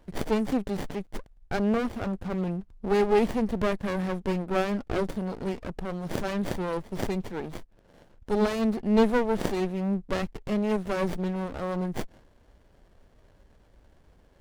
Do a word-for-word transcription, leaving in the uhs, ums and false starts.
extensive districts are not uncommon, where wheat and tobacco have been grown alternately upon the same soil for centuries, the land never receiving back any of those mineral elements